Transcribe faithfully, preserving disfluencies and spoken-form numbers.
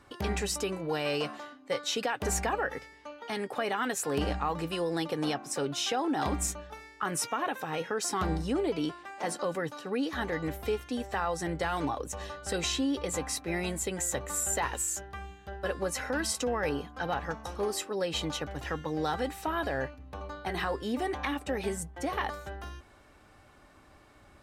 interesting way that she got discovered. And quite honestly, I'll give you a link in the episode show notes. On Spotify, her song Unity has over three hundred fifty thousand downloads, so she is experiencing success. But it was her story about her close relationship with her beloved father and how even after his death,